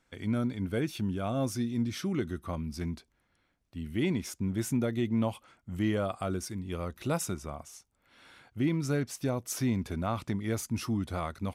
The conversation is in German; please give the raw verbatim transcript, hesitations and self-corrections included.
erinnern, in welchem Jahr sie in die Schule gekommen sind. Die wenigsten wissen dagegen noch, wer alles in ihrer Klasse saß. Wem selbst Jahrzehnte nach dem ersten Schultag noch